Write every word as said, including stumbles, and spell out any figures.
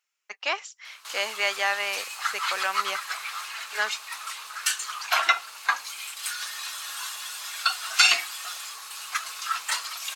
Márquez, que es de allá de, de Colombia. Nos...